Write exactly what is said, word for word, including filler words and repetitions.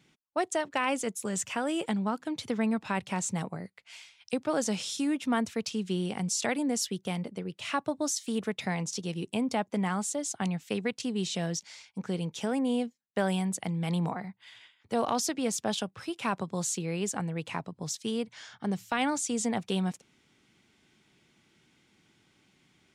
What's up, guys? It's Liz Kelly, and welcome to the Ringer Podcast Network. April is a huge month for T V, and starting this weekend, the Recapables feed returns to give you in-depth analysis on your favorite T V shows, including Killing Eve, Billions, and many more. There will also be a special Precapables series on the Recapables feed on the final season of Game of Thrones.